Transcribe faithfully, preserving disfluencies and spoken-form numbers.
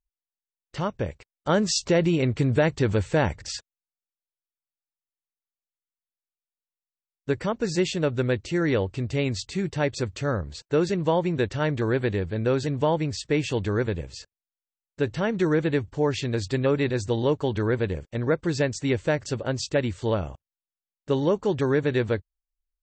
Unsteady and convective effects. The composition of the material contains two types of terms, those involving the time derivative and those involving spatial derivatives. The time derivative portion is denoted as the local derivative, and represents the effects of unsteady flow. The local derivative